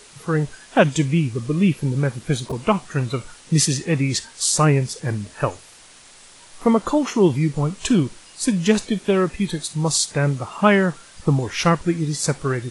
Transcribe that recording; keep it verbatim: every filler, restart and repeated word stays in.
referring had to be the belief in the metaphysical doctrines of Missus Eddy's Science and Health. From a cultural viewpoint, too, suggestive therapeutics must stand the higher, the more sharply it is separated